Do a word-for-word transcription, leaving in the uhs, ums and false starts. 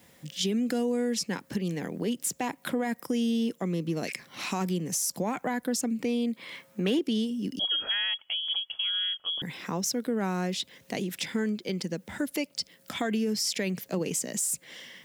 gym goers not putting their weights back correctly, or maybe like hogging the squat rack or something. Maybe you eat your house or garage that you've turned into the perfect cardio strength oasis.